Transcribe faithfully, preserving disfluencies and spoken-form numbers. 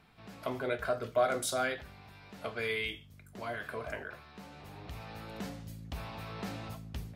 I'm gonna cut the bottom side of a wire coat hanger.